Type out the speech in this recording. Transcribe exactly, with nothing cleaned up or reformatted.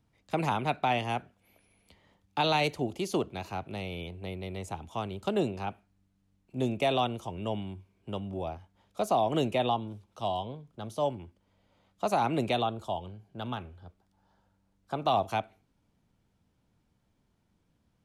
คำถามถัดไปครับอะไรถูกที่สุดนะครับในในในในสามข้อนี้ข้อหนึ่งครับหนึ่งแกลลอนของนมนมวัวข้อสอง หนึ่งแกลลอนของน้ำส้มข้อสาม หนึ่งแกลลอนของน้ำมันครับคำตอบครับ